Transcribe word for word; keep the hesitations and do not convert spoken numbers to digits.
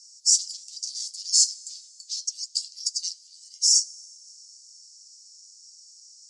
Se completa la decoración con cuatro esquinas triangulares.